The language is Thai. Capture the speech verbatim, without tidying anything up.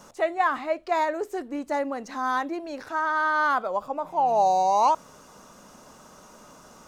ฉันอยากให้แกรู้สึกดีใจเหมือนฉันที่มีค่าแบบว่าเขามาขอ